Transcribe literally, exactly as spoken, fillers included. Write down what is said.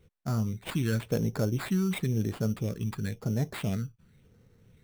um, serious technical issues in relation to our internet connection.